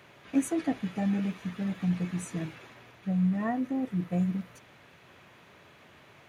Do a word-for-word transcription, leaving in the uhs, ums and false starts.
Es el capitán del equipo de competición, Reinaldo Ribeiro Tito.